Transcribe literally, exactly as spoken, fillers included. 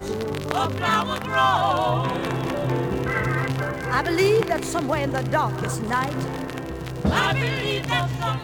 a flower grows. I believe that somewhere in the darkest night, I believe that somewhere